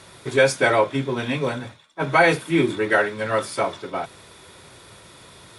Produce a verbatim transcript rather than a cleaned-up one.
suggests that all people in England have biased views regarding the North-South divide.